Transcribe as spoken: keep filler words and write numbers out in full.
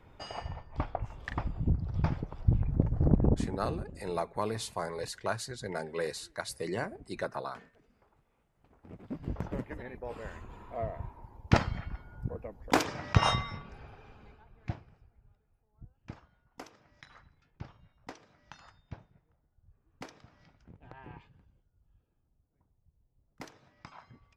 en la qual es fan les classes en anglès, castellà i català.